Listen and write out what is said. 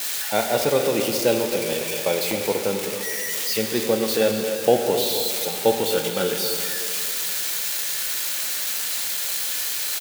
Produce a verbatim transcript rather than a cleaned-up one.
Ha- Hace rato dijiste algo que me pareció importante, siempre y cuando sean pocos, con pocos animales.